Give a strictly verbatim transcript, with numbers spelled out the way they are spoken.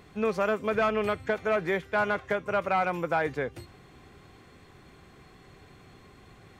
નું સરસ મજાનું નક્ષત્ર જ્યેષ્ઠા નક્ષત્ર પ્રારંભ થાય છે.